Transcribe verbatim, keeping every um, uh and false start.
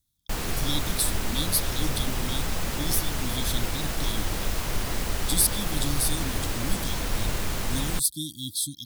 athletics means high jump میں تیسری position پر قائم ہے، جس کی وجہ سے مجموعی طور پر نیوز کے ایک سو